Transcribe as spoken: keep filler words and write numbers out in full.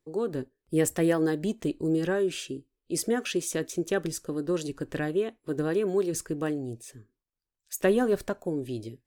года я стоял набитый, умирающий и смягшийся от сентябрьского дождика траве во дворе Мурьевской больницы. Стоял я в таком виде.